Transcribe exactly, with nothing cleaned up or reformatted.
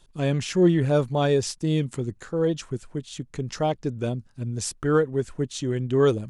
I am sure you have my esteem for the courage with which you contracted them and the spirit with which you endure them.